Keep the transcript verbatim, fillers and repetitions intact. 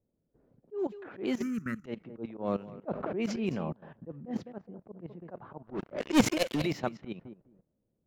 You crazy mental people, you all. You are crazy, you know. The best part Singapore music club, how good. At least, at least something.